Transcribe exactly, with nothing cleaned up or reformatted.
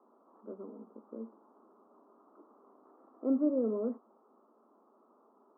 Doesn't want to sleep. In video mode.